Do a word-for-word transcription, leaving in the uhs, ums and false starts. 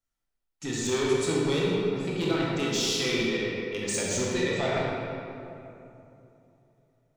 deserved to win. I think United did shade it in a sense. So if I